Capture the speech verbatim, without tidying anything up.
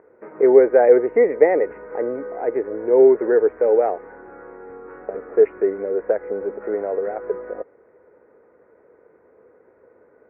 It was uh, it was a huge advantage. I, I just know the river so well. I fished the you know the sections in between all the rapids. So.